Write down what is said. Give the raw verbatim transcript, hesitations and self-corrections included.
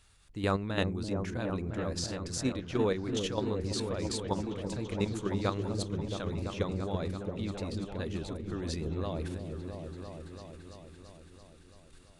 The young man was in travelling dress, and to see the joy which shone on his face, one would have taken him for a young husband showing his young wife the beauties and pleasures of Parisian life.